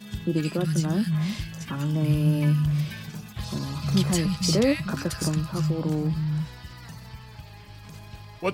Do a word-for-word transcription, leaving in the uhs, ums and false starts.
일이기도 하지만 막내의 어, 행사일지를 갑작스러운 사고로